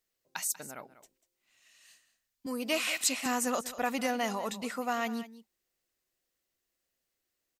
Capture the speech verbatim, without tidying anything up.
Aspen Road. Můj dech přecházel od pravidelného oddychování